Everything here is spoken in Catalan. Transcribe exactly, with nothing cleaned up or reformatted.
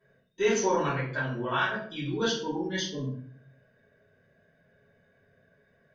Té forma rectangular i dues columnes comú.